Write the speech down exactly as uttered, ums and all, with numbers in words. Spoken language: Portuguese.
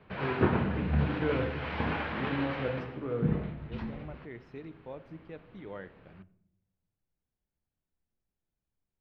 Eu tenho uma terceira hipótese que é pior, cara.